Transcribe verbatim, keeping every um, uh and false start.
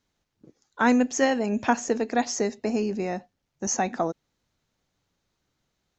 I'm observing passive-aggressive behavior, the psychologist.